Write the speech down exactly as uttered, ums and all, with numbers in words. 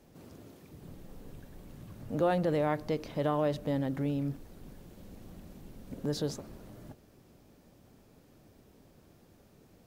Going to the Arctic had always been a dream. This was